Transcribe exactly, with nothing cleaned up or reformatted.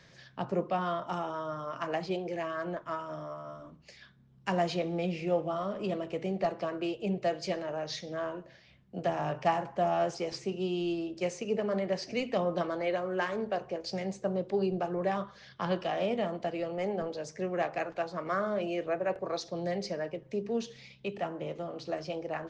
Apropar a a la gent gran, a a la gent més jove i amb aquest intercanvi intergeneracional de cartes, ja sigui ja sigui de manera escrita o de manera online, perquè els nens també puguin valorar el que era anteriorment, doncs, escriure cartes a mà i rebre correspondència d'aquest tipus, i també doncs, la gent gran